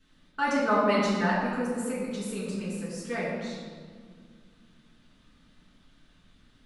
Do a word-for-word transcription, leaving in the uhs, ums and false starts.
I did not mention that because the signature seemed to me so strange.